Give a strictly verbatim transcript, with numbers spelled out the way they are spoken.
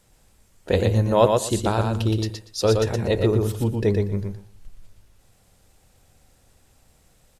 Wer in der Nordsee baden geht, sollte an Ebbe und Flut denken.